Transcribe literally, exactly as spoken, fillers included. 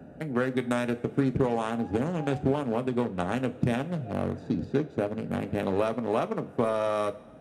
Very good night at the free throw line as they only missed one. One to go nine of ten. Uh, let's see, six, seven, eight, nine, ten, eleven. eleven of uh,